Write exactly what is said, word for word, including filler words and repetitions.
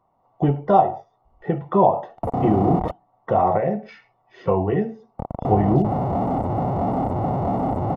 Gwibdaith, pibgod, uwd, garej, llywydd, hwyw.